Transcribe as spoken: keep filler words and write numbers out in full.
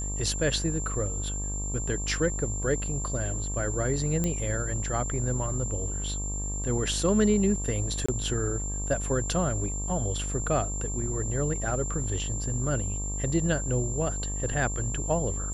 especially the crows, with their trick of breaking clams by rising in the air and dropping them on the boulders. There were so many new things to observe that for a time we almost forgot that we were nearly out of provisions and money and did not know what had happened to Oliver.